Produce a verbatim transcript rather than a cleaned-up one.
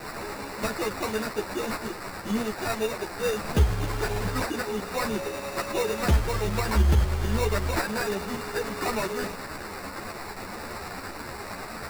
Michael coming up and said shit. You was coming up and said shit. Looking at me funny. I told him I ain't got no money. He knows I got a nine and every time I reach.